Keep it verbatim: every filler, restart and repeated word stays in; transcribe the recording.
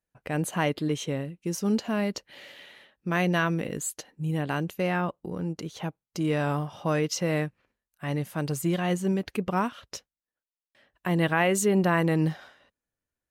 ganzheitliche Gesundheit. Mein Name ist Nina Landwehr und ich habe dir heute eine Fantasiereise mitgebracht. Eine Reise in deinen